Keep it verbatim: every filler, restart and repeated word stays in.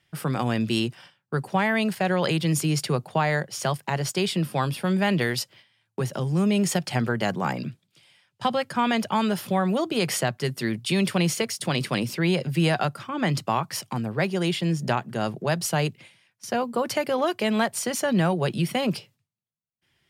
from O M B, requiring federal agencies to acquire self-attestation forms from vendors with a looming September deadline. Public comment on the form will be accepted through June twenty-sixth, twenty twenty-three via a comment box on the regulations dot gov website, so go take a look and let C I S A know what you think.